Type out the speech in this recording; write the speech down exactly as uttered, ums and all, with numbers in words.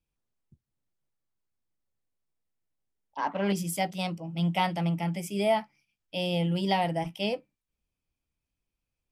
Ah, pero lo hiciste a tiempo. Me encanta, me encanta esa idea. Eh, Luis, la verdad es que